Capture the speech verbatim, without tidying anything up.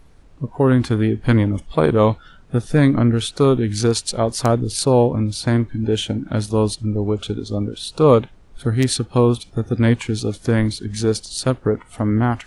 According to the opinion of Plato, the thing understood exists outside the soul in the same condition as those under which it is understood, for he supposed that the natures of things exist separate from matter.